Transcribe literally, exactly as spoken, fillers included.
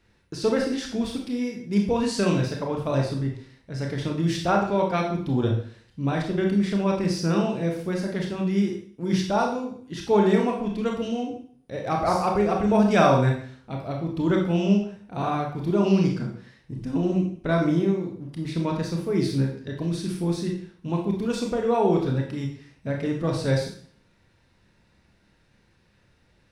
Sobre esse discurso que, de imposição, né? Você acabou de falar sobre essa questão de o Estado colocar a cultura, mas também o que me chamou a atenção é, foi essa questão de o Estado escolher uma cultura como é, a, a, a primordial, né? A, a cultura como a cultura única. Então, para mim, o, o que me chamou a atenção foi isso, né? É como se fosse uma cultura superior à outra, né? Que é aquele processo